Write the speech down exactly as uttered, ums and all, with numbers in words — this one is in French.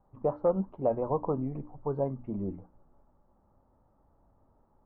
Une personne qui l'avait reconnu lui proposa une pilule.